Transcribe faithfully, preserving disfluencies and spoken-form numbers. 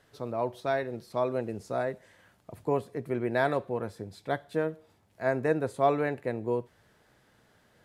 on the outside and the solvent inside. Of course, it will be nanoporous in structure, and then the solvent can go